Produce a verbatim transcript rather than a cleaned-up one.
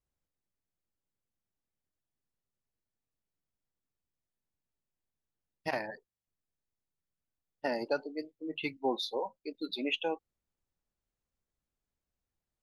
হ্যাঁ, হ্যাঁ, এটা তো কিন্তু তুমি ঠিক বলছো। কিন্তু জিনিসটা